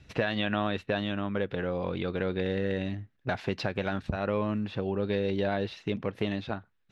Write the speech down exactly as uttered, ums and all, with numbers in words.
Este año no, este año no, hombre, pero yo creo que la fecha que lanzaron seguro que ya es cien por ciento esa.